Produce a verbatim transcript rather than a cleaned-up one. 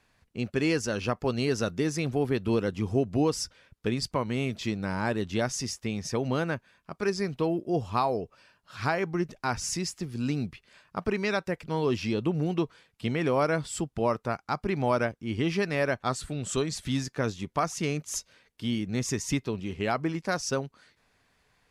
Empresa japonesa desenvolvedora de robôs, principalmente na área de assistência humana, apresentou o H A L, Hybrid Assistive Limb, a primeira tecnologia do mundo que melhora, suporta, aprimora e regenera as funções físicas de pacientes que necessitam de reabilitação